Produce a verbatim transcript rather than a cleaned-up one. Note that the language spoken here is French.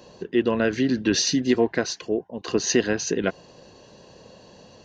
est dans la ville de Sidirocastro, entre Cérès et la.